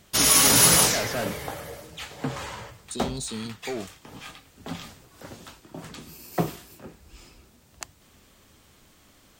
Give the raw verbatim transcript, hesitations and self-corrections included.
Sabe? Sim, sim. Pô.